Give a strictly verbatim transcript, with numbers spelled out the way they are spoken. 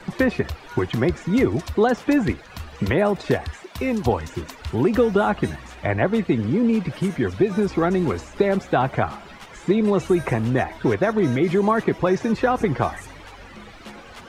efficient, which makes you less busy. Mail checks, invoices, legal documents, and everything you need to keep your business running with Stamps dot com. Seamlessly connect with every major marketplace and shopping cart.